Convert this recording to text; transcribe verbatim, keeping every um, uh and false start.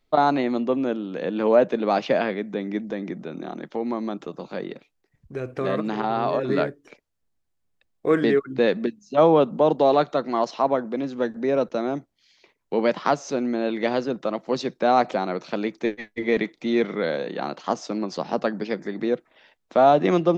يعني من ضمن ال- الهوايات اللي بعشقها جدا جدا جدا، يعني فوق ما ما انت تتخيل. ده الطيارات لانها الإلكترونية هقول ديت. لك قول لي قول بت لي. بتزود برضه علاقتك مع اصحابك بنسبة كبيرة، تمام. وبتحسن من الجهاز التنفسي بتاعك، يعني بتخليك تجري كتير، آه، يعني تحسن من صحتك بشكل كبير. فدي من ضمن